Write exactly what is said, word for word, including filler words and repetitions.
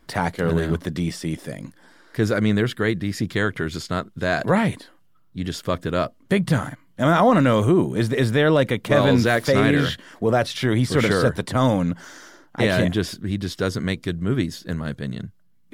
spectacularly with the D C thing. Because, I mean, there's great D C characters. It's not that. Right. You just fucked it up. Big time. I mean, I want to know who. Is is there like a Kevin well, Zack Feige? Snyder. Well, that's true. He sort of sure. set the tone. I yeah, and just he just doesn't make good movies, in my opinion.